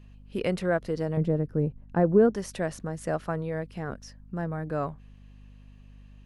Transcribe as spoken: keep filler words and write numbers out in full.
he interrupted energetically. "I will distress myself on your account, my Margot.